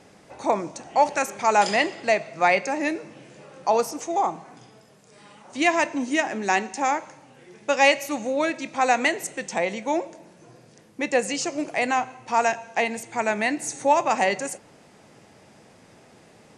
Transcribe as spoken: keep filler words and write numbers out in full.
kommt. Auch das Parlament bleibt weiterhin außen vor. Wir hatten hier im Landtag bereits sowohl die Parlamentsbeteiligung mit der Sicherung einer, eines Parlamentsvorbehaltes